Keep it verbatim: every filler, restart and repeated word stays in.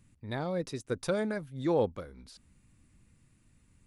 Now it is the turn of your bones.